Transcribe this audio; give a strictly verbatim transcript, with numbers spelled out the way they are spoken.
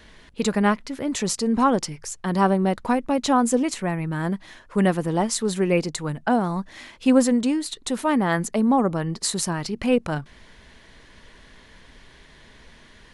He took an active interest in politics, and having met quite by chance a literary man, who nevertheless was related to an earl, he was induced to finance a moribund society paper.